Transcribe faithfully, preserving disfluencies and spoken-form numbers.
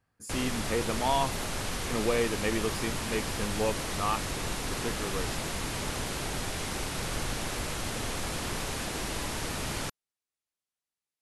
seed and pay them off in a way that maybe looks makes him look not particularly.